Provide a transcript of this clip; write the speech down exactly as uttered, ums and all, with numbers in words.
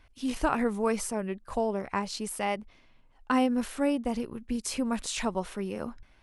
He thought her voice sounded colder as she said, "I am afraid that it would be too much trouble for you.